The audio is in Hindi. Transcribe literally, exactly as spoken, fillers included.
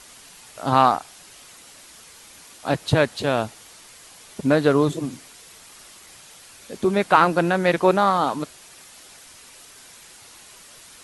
हाँ। अच्छा अच्छा। मैं जरूर सुन। तुम एक काम करना मेरे को ना।